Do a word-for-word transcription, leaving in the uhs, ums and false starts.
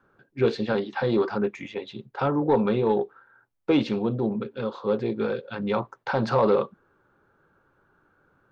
热成像仪，它也有它的局限性。它如果没有背景温度呃和这个呃你要探照的